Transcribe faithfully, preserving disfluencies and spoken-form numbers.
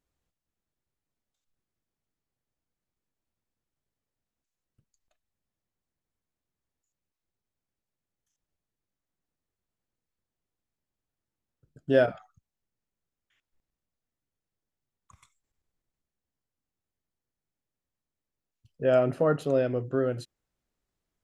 Yeah. Yeah. Unfortunately, I'm a Bruins